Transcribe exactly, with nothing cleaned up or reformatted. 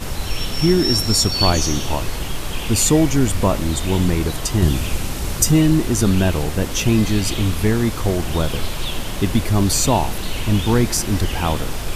Here is the surprising part. The soldiers' buttons were made of tin. Tin is a metal that changes in very cold weather. It becomes soft and breaks into powder.